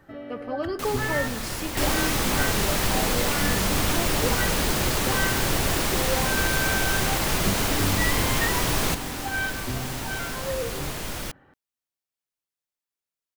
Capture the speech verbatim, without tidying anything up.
The political party's secret